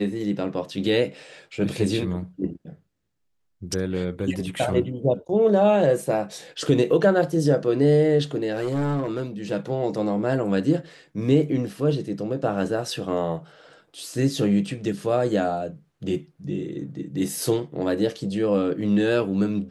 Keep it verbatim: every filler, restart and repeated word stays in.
Brésil, il parle portugais. Je présume. Effectivement. Belle, euh, belle Tu parlais déduction. du Japon, là, ça, je connais aucun artiste japonais, je connais rien, même du Japon en temps normal, on va dire. Mais une fois, j'étais tombé par hasard sur un, tu sais, sur YouTube, des fois, il y a des, des, des, des sons, on va dire, qui durent euh, une heure ou même